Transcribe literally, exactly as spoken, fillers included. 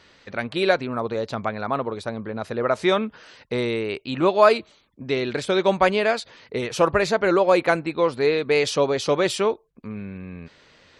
tranquila, tiene una botella de champán en la mano porque están en plena celebración, eh, y luego hay del resto de compañeras, eh, sorpresa, pero luego hay cánticos de beso, beso, beso, mmm,